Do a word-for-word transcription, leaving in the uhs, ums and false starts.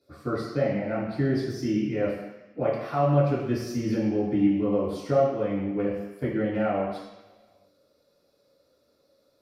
first thing, and I'm curious to see if, like, how much of this season will be Willow struggling with figuring out